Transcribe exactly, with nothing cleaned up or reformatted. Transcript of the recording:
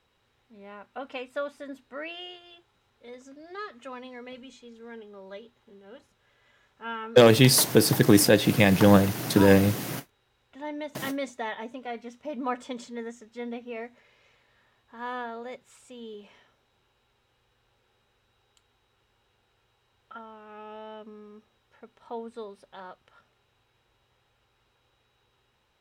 Yeah. Okay, so since Bree is not joining, or maybe she's running late, who knows? Um, no, she specifically said she can't join today. Did I miss? I missed that. I think I just paid more attention to this agenda here. Uh, let's see. Um, proposals up.